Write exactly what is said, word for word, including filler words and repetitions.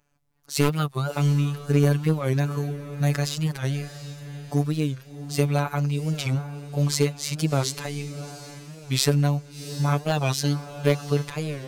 जेब्लाबो आंनि रियारभिउ आयनाखौ नायगासिनो थायो, गुबैयै जेब्ला आंनि उनथिं गंसे सिटि बास थायो। बिसोरनाव माब्लाबासो ब्रेकफोर थायो।